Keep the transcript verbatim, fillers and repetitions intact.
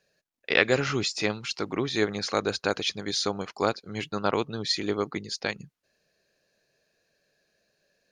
Я горжусь тем, что Грузия внесла достаточно весомый вклад в международные усилия в Афганистане.